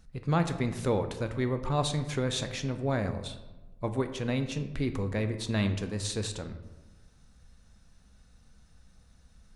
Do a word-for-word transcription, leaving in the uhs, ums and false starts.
It might have been thought that we were passing through a section of Wales, of which an ancient people gave its name to this system.